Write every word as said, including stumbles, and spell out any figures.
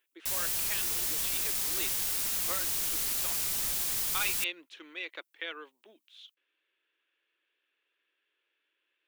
before a candle which he has lit burns to the socket. I am to make a pair of boots.